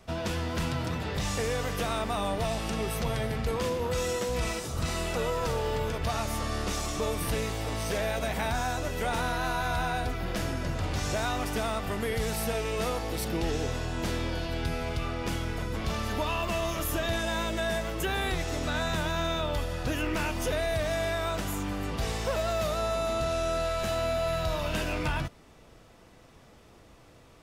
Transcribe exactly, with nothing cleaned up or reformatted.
Every time I walk through a swinging door, oh, the possum, both sequels, yeah, they have a drive. Now it's time for me to settle up the score. Although I said I'd never take them out, this is my chance. Oh, this is my